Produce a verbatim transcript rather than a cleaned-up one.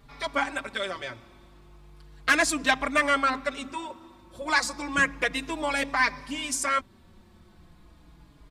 Coba anda percaya sampean. Anda sudah pernah ngamalkan itu khulasatul madad itu mulai pagi sampai